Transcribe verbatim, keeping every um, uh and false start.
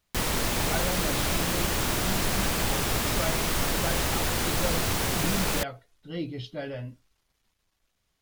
Alle Maschinen dienten auf zwei dreiachsiger Triebwerk-Drehgestellen.